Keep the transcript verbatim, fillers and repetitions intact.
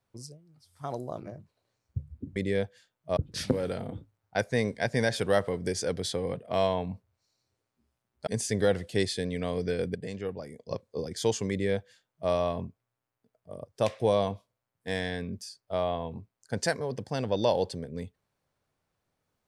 SubhanAllah, man. Media, uh, but uh, I think I think that should wrap up this episode. Um, instant gratification, you know, the the danger of like like social media, um, uh, taqwa, and um, contentment with the plan of Allah ultimately.